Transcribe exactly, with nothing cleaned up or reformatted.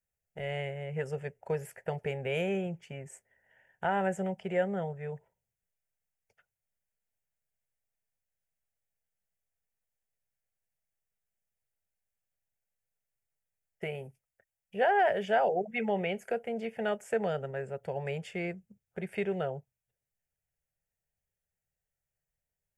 é, resolver coisas que estão pendentes. Ah, mas eu não queria não, viu? Sim. Já, já houve momentos que eu atendi final de semana, mas atualmente prefiro não.